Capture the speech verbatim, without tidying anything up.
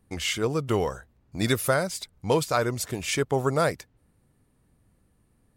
she'll adore. Need it fast? Most items can ship overnight.